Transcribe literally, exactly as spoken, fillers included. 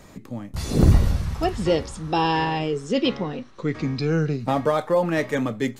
Point. Quick Zips by Zippy Point. Quick and dirty. I'm Brock Romanek. I'm a big